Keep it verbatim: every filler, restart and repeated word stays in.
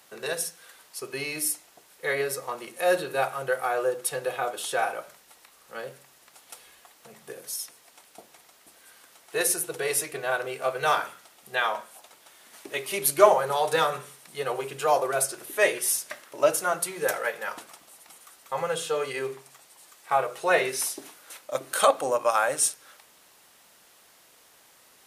than this. So these areas on the edge of that under eyelid tend to have a shadow, right? Like this. This is the basic anatomy of an eye. Now, it keeps going all down, you know, we could draw the rest of the face, but let's not do that right now. I'm going to show you how to place a couple of eyes